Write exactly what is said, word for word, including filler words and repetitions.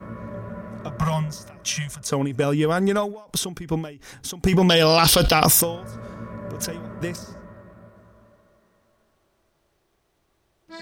a bronze statue for Tony Bellew. And you know what? Some people may, some people may laugh at that thought. But I'll tell you what, this